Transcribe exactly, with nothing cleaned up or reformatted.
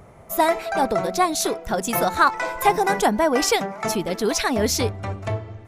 三要懂得战术，投其所好，才可能转败为胜，取得主场优势。